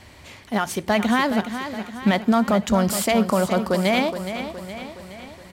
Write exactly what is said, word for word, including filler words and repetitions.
Alors, c'est pas grave. Maintenant, quand on le sait et qu'on le reconnaît,